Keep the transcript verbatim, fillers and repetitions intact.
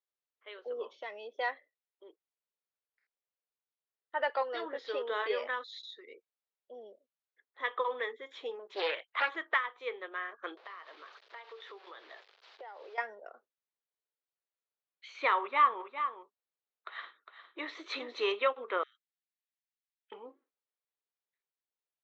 还有什么？我想一下，嗯，它的功能是清洁，用的时候都要用到水。嗯，它功能是清洁，它是大件的吗？很大的吗？带不出门的？小样的。小样样，又是清洁用的。嗯，